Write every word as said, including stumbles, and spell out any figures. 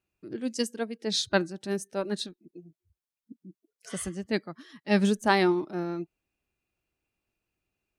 ludzie zdrowi też bardzo często, znaczy w zasadzie tylko, wrzucają